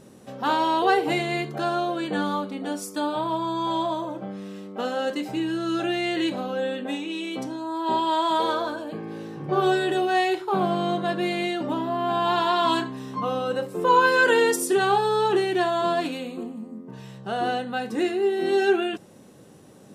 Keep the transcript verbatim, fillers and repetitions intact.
How I hate going out in the storm, but if you really hold me tight, all the way home I'll be warm. Oh, the fire is slowly dying, and my dear